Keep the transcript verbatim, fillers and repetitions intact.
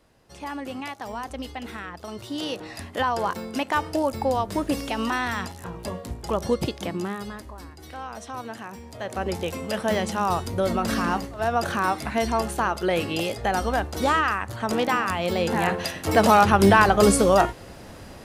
แค่มันเลี้ยงง่ายแต่ว่าจะมีปัญหาตรงที่เราอะไม่กล้าพูดกลัวพูดผิดแกรมม่ากลัวพูดผิดแกรมม่ามากกว่าก็ชอบนะคะแต่ตอนเด็กๆไม่ค่อยจะชอบโดนบังคับแม่บังคับให้ท่องศัพท์อะไรอย่างงี้แต่เราก็แบบยากทำไม่ได้อะไรอย่างเงี้ยแต่พอเราทำได้เราก็รู้สึกว่าแบบ